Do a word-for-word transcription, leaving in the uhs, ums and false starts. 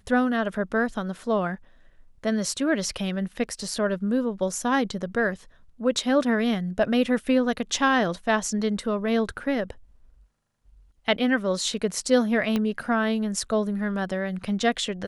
thrown out of her berth on the floor. Then the stewardess came and fixed a sort of movable side to the berth, which held her in, but made her feel like a child fastened into a railed crib. At intervals she could still hear Amy crying and scolding her mother, and conjectured